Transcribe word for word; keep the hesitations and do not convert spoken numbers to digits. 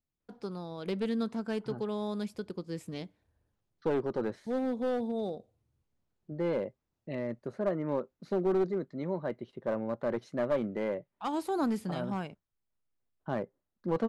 アートのレベルの高いところの人ってことですね。そういうことです。ほうほうほう。で、えー、っと、さらにもう、そのゴールドジムって日本入ってきてからもまた歴史長いんで。ああ、そうなんですね。はい。はい。もと